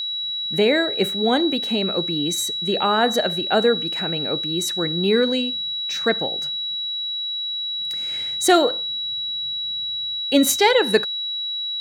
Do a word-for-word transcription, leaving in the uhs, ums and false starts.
There, if one became obese, the odds of the other becoming obese were nearly tripled. So instead of the